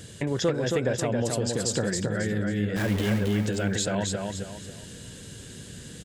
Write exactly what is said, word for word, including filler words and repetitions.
And which, which I think that's how most of us got started, right? How to game, game design ourselves.